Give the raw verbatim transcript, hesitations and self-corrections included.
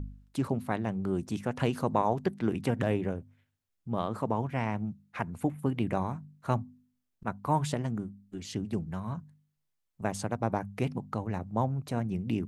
chứ không phải là người chỉ có thấy kho báu tích lũy cho đầy rồi mở kho báu ra hạnh phúc với điều đó. Không, mà con sẽ là người, người sử dụng nó. Và sau đó ba ba kết một câu là mong cho những điều